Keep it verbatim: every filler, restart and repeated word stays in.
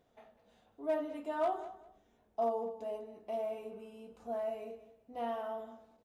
Ready to go? Open, A, B, play, now.